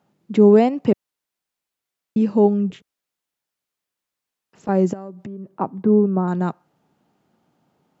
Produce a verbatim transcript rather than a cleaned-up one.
Joanne Pereira, Lee Wung Yew, Faisal Bin Abdul Manap